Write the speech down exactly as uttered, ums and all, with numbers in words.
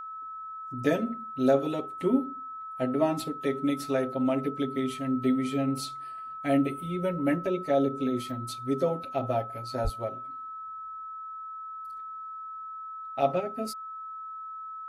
Then level up to advanced techniques like multiplication, divisions, and even mental calculations without abacus as well. Abacus